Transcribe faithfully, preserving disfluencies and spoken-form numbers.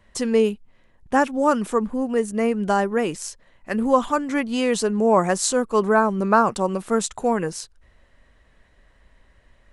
to me, that one from whom is named thy race, and who a hundred years and more has circled round the mount on the first cornice.